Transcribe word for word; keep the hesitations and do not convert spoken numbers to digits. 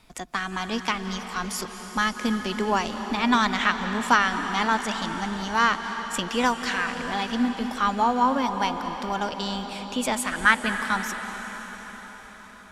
จะตามมาด้วยการมีความสุขมากขึ้นไปด้วยแน่นอนนะคะคุณผู้ฟังแม้เราจะเห็นวันนี้ว่าสิ่งที่เราขาดหรืออะไรที่มันเป็นความว้าวๆแหว่งๆของตัวเราเองที่จะสามารถเป็นความสุข